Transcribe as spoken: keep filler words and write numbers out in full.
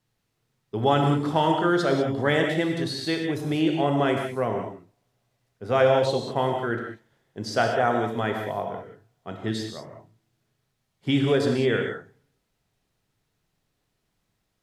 The one who conquers, I will grant him to sit with me on my throne, as I also conquered and sat down with my Father on his throne. He who has an ear,